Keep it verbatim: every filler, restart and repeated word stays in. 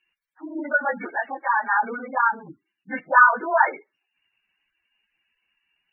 ที่นี่มันมาหยุดราชการนะรู้หรือยังหยุดยาวด้วย